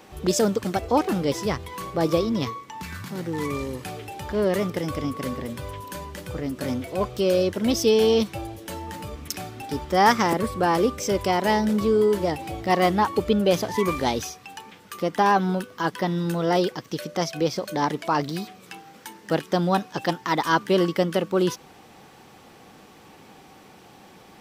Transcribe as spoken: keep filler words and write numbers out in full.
Bisa untuk empat orang guys ya, bajai ini ya. Aduh, keren keren keren keren keren keren keren. Oke, permisi. Kita harus balik sekarang juga karena Upin besok sibuk guys. Kita akan mulai aktivitas besok dari pagi. Pertemuan akan ada apel di kantor polisi.